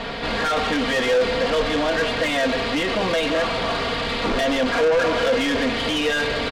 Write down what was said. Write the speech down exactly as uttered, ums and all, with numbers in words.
how-to videos to help you understand vehicle maintenance and the importance of using Kia